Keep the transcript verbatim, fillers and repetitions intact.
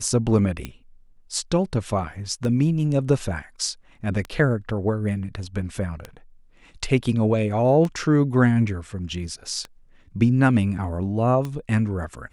Sublimity stultifies the meaning of the facts and the character wherein it has been founded, taking away all true grandeur from Jesus, benumbing our love and reverence.